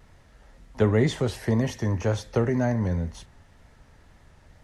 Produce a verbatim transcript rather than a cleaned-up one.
The race was finished in just thirty-nine minutes.